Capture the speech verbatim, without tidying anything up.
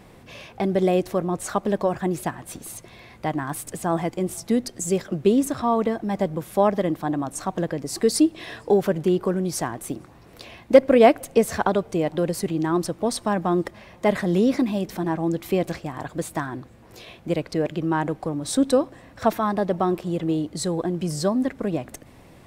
en beleid voor maatschappelijke organisaties. Daarnaast zal het instituut zich bezighouden met het bevorderen van de maatschappelijke discussie over dekolonisatie. Dit project is geadopteerd door de Surinaamse Postspaarbank ter gelegenheid van haar honderdveertigjarig bestaan. Directeur Guinmardo Cormosuto gaf aan dat de bank hiermee zo een bijzonder project